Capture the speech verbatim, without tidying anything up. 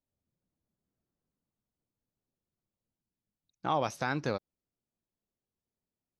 No, bastante.